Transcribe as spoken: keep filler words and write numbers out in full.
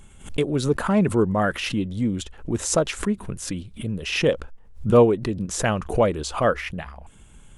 It was the kind of remark she had used with such frequency in the ship, though it didn't sound quite as harsh now.